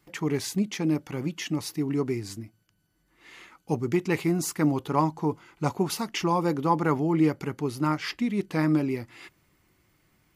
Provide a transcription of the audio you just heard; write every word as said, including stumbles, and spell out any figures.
uresničene pravičnosti v ljubezni. Ob betlehemskem otroku lahko vsak človek dobre volje prepozna štiri temelje,